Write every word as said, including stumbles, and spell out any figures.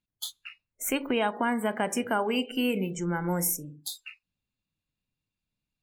Siku ya kwanza katika wiki ni Jumamosi.